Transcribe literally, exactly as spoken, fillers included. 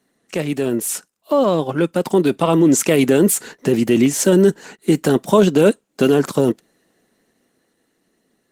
Skydance. Or, le patron de Paramount Skydance, David Ellison, est un proche de Donald Trump.